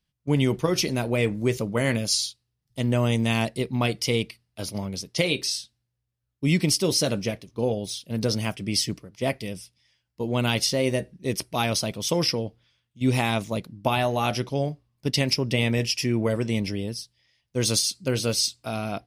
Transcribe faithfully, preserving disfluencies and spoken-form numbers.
when you approach it in that way with awareness and knowing that it might take as long as it takes, well, you can still set objective goals and it doesn't have to be super objective. But when I say that it's biopsychosocial, you have like biological potential damage to wherever the injury is. There's a, there's a uh,